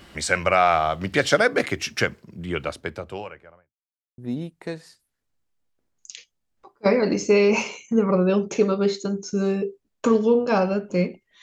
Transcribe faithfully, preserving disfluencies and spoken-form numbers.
Mi sembra, mi piacerebbe che, ci- cioè, io da spettatore, chiaramente. Dicas. Ok, olha, isso é, na verdade, é um tema bastante prolongado até.